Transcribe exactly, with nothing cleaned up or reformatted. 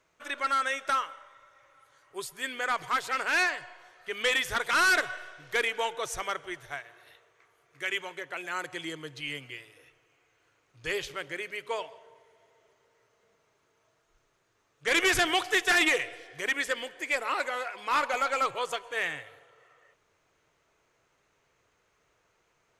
बना नहीं था। उस दिन मेरा भाषण है कि मेरी सरकार गरीबों को समर्पित है, गरीबों के कल्याण के लिए मैं जिएंगे। देश में गरीबी को, गरीबी से मुक्ति चाहिए। गरीबी से मुक्ति के राह मार्ग अलग अलग हो सकते हैं।